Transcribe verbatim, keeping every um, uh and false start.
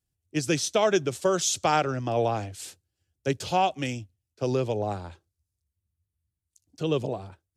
is they started the first spider in my life. They taught me to live a lie. To live a lie.